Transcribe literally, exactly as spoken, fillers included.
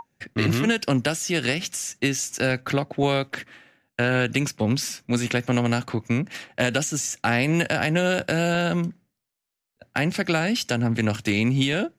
mhm. Infinite und das hier rechts ist äh, Clockwork äh, Dingsbums. Muss ich gleich mal nochmal nachgucken. Äh, das ist ein, äh, eine, ähm, ein Vergleich. Dann haben wir noch den hier.